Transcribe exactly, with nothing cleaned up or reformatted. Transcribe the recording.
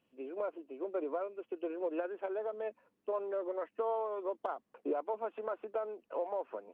του μαθητικού περιβάλλοντος και τουρισμού. Δηλαδή θα λέγαμε τον γνωστό ΔΟΠΑΠ. Η απόφαση μας ήταν ομόφωνη.